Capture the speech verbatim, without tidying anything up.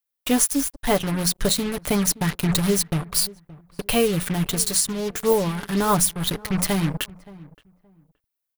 Just as the peddler was putting the things back into his box, the Caliph noticed a small drawer and asked what it contained.